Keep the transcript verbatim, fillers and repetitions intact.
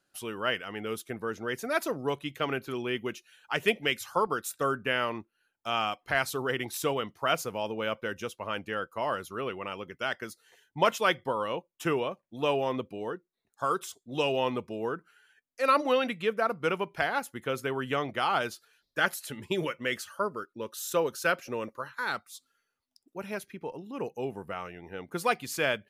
absolutely right. I mean, those conversion rates, and that's a rookie coming into the league, which I think makes Herbert's third down uh, passer rating so impressive all the way up there just behind Derek Carr is really when I look at that. Because much like Burrow, Tua, low on the board, Hurts, low on the board. And I'm willing to give that a bit of a pass because they were young guys. That's, to me, what makes Herbert look so exceptional and perhaps what has people a little overvaluing him. Because like you said,